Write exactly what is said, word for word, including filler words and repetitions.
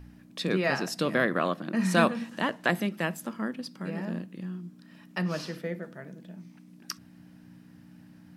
too, because yeah, it's still yeah. very relevant. So that I think that's the hardest part yeah. of it. Yeah. And what's your favorite part of the job?